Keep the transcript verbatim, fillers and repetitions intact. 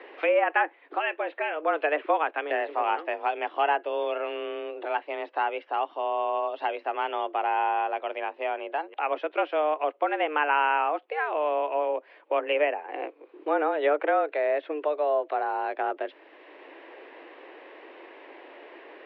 fea, tal. Joder, pues claro, bueno, te desfogas también. Te desfogas, ¿no? Te mejora tu relación esta vista-ojo, o sea, vista-mano para la coordinación y tal. ¿A vosotros os, os pone de mala hostia o, o os libera? ¿eh? Bueno, yo creo que es un poco para cada persona.